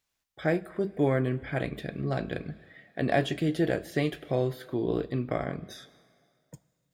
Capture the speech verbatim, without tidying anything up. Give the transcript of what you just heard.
Pike was born in Paddington, London, and educated at Saint Paul's School in Barnes.